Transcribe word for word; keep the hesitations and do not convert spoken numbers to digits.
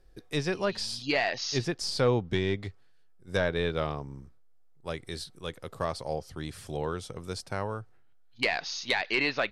Is it like yes? Is it so big that it um like is like across all three floors of this tower? Yes, yeah, it is like